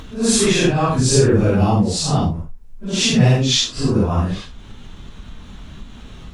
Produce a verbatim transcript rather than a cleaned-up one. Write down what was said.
This we should now consider but a nominal sum, but she managed to live on it.